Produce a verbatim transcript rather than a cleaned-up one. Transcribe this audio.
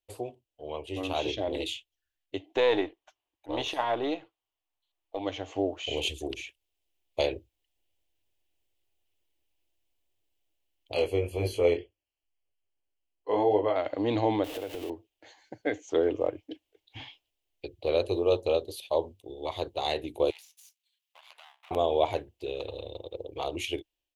وما ما مشيش مشيش عليه، عليه. ماشي. التالت اه، مشي عليه وما وما شافوش. شافوش. حلو. ايوه، فين فين السؤال؟ وهو بقى مين هم الثلاثة دول؟ السؤال صحيح. التلاتة دول تلاتة أصحاب، وواحد عادي كويس، وواحد آه، معلوش رجل.